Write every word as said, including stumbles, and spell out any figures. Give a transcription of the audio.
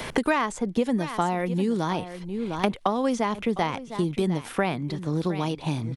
The grass had given the fire new life, and always after that he had been the friend of the little white hen.